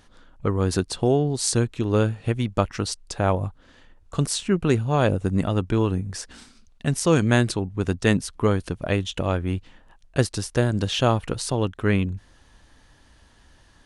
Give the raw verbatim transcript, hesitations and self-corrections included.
arose a tall, circular, heavy-buttressed tower, considerably higher than the other buildings, and so mantled with a dense growth of aged ivy as to stand a shaft of solid green.